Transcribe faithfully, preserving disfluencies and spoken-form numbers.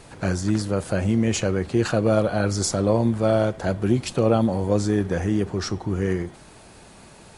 عزیز و فهیم شبکه خبر، عرض سلام و تبریک دارم آغاز دهه پرشکوه